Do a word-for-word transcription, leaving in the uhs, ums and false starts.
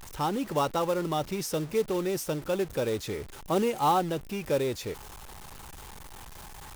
સ્થાનિક વાતાવરણમાંથી સંકેતોને સંકલિત કરે છે અને આ નક્કી કરે છે